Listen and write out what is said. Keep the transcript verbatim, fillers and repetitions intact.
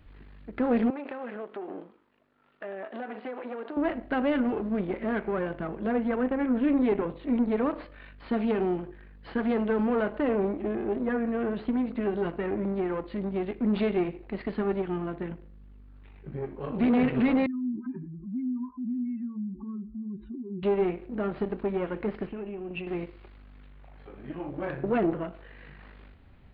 Kauis mun kauis lutu. Lävä se ja tu tabelu oui era quoi tau. Lävä ja ouais tabelu Zungirots. Zungirots, ça vient ça vient d'un mot latin. Il y a une similitude latin. Zungirots, ungere. Qu'est-ce que ça veut dire en latin? Venez ungere dans cette prière. Qu'est-ce que ça veut dire ungere? Ça veut dire oindre.